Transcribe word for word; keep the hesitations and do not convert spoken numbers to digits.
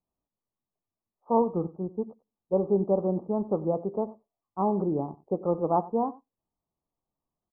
Fou dur crític de les intervencions soviètiques a Hongria, Txecoslovàquia,